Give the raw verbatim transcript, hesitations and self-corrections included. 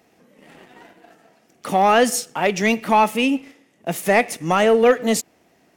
Cause, I drink coffee. Effect, my alertness.